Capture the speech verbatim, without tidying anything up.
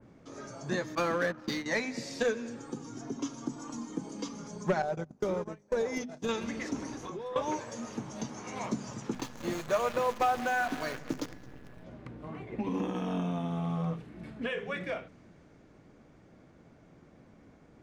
Differentiation. Radical equation. You don't know about that? Wait. Hey, wake up.